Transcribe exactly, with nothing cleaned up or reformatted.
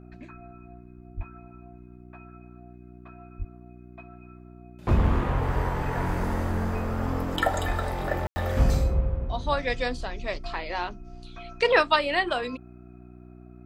我開咗張相出嚟睇啦，跟住我發現咧裏面